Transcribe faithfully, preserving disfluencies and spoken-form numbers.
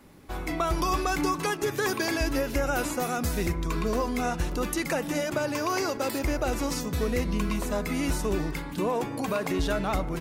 Bangoma tokati febele de vera sarampe tolonga totika te bale oyo ba bebe bazo sukole dindisa biso tokuba deja na